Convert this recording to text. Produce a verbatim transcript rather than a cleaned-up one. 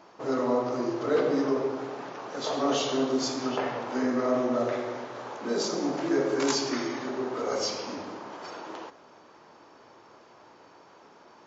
verovatno i pre bilo, kad su naši odnosi dve naroda ne samo prijateljski, nego bratski.